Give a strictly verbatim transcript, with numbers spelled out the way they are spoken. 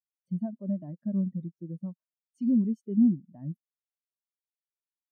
재산권의 날카로운 대립 속에서 지금 우리 시대는 난